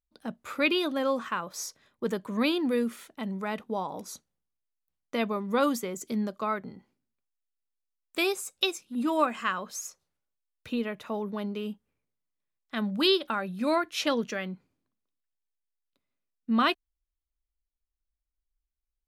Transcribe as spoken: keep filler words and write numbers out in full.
a pretty little house with a green roof and red walls. There were roses in the garden. "This is your house," Peter told Wendy, "and we are your children." Mike